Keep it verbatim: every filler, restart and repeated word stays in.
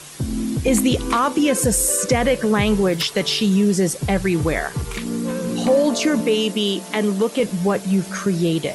is the obvious aesthetic language that she uses everywhere. Hold your baby and look at what you've created.